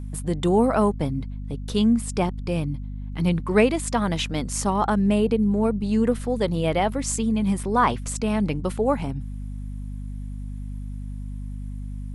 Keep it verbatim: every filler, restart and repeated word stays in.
As the door opened, the king stepped in, and in great astonishment saw a maiden more beautiful than he had ever seen in his life standing before him.